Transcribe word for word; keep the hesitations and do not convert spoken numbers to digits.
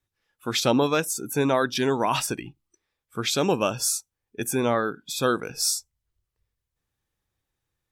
For some of us, it's in our generosity. For some of us, it's in our service.